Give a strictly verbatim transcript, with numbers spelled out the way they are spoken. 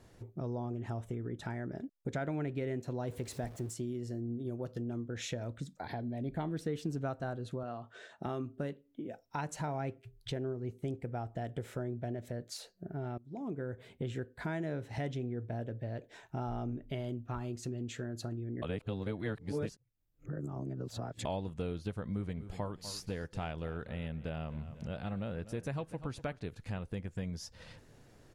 a long and healthy retirement, which I don't want to get into life expectancies and, you know, what the numbers show, because I have many conversations about that as well. Um, but yeah, that's how I generally think about that deferring benefits uh, longer, is you're kind of hedging your bet a bit um, and buying some insurance on you and your... They feel a little weird because all of those different moving parts there, Tyler, and um, I don't know, it's it's a helpful perspective to kind of think of things